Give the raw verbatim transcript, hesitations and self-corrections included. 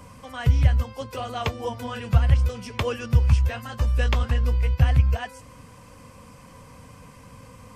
Maria não controla o hormônio, várias estão de olho no esperma do fenômeno. Quem tá ligado